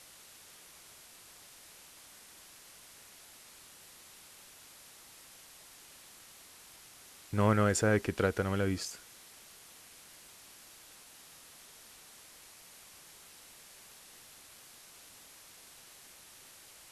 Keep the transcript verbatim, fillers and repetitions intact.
No, no, esa de qué trata, no me la he visto.